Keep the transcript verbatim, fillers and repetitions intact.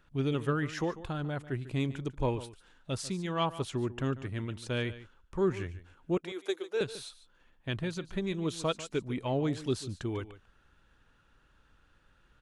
Within a very short time after he came to the post, a senior officer would turn to him and say, "Pershing, what do you think of this?" And his opinion was such that we always listened to it.